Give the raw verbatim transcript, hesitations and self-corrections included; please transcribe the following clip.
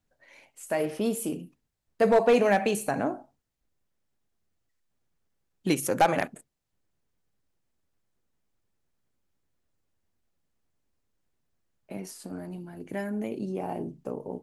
Está difícil. Te puedo pedir una pista, ¿no? Listo, dame una pista. Es un animal grande y alto,